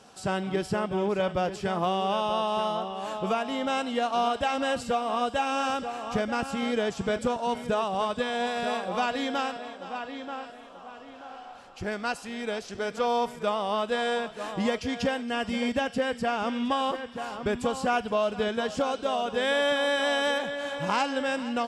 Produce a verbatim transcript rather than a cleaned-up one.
سنگ صبور بچه ها، ولی من یه آدم سادم که مسیرش به تو افتاده، ولی من ولی من که مسیرش به تو افتاده. یکی که ندیدت اما به تو صد بار دلشو داده. حل من